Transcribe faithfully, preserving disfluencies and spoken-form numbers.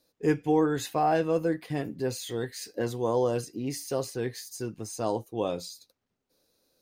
It borders five other Kent districts as well as East Sussex to the south-west.